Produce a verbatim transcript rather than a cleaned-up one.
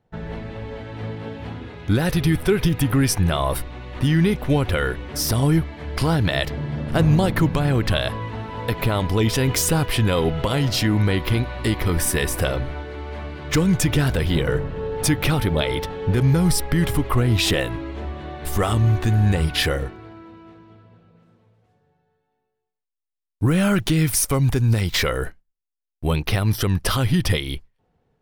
Latitude thirty degrees north, the unique water, soil, climate, and microbiota accomplish an exceptional biomaking ecosystem. Join together here to cultivate the most beautiful creation from the nature. Rare gifts from the nature. One comes from Tahiti,